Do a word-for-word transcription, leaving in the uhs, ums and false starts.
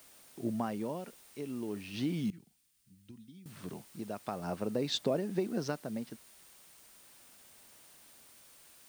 O maior elogio do livro e da palavra da história veio exatamente